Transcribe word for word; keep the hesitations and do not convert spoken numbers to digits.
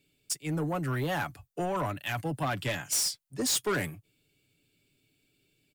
in the Wondery app or on Apple Podcasts. This spring,